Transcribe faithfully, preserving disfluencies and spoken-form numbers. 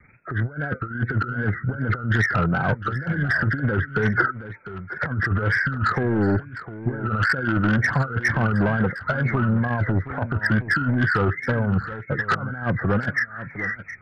Because whenever when Avengers come out, they never used to do those big, those big controversial call. We're going to show you the entire timeline of every Marvel property, T V show, film that's coming out for the next